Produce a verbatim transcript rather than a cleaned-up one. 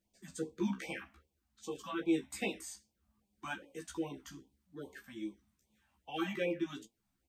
It's a boot camp, so it's going to be intense, but it's going to work for you. All you got to do is